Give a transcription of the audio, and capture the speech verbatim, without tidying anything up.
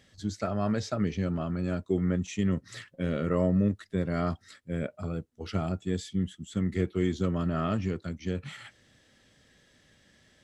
zůstáváme sami, že máme nějakou menšinu Rómů, která ale pořád je svým způsobem ghettoizovaná, že takže